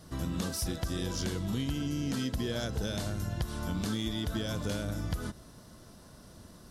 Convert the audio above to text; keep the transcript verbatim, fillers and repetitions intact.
Но все те же мы, ребята, мы, ребята.